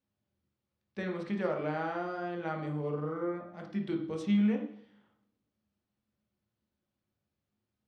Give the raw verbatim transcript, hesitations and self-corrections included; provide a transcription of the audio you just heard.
tenemos que llevarla en la mejor actitud posible